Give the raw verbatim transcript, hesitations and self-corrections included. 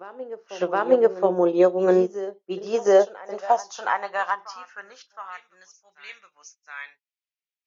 Schwammige Formulierungen wie diese sind fast schon eine Garantie für nicht vorhandenes Problembewusstsein.